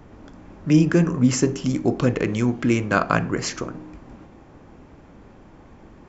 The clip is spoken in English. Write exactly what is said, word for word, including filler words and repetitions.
Meagan recently opened A New Plain Naan Restaurant